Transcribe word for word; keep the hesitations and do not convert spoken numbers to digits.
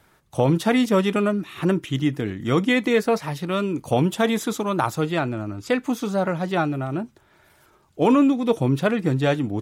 검찰이 저지르는 많은 비리들 여기에 대해서 사실은 검찰이 스스로 나서지 않는 한은 셀프 수사를 하지 않는 한은 어느 누구도 검찰을 견제하지 못